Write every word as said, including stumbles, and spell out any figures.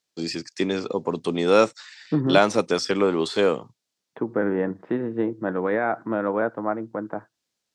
dices que tienes oportunidad, Ujú. lánzate a hacer lo del buceo. Superbién. Sí, sí, sí, me lo voy a me lo voy a tomar en cuenta.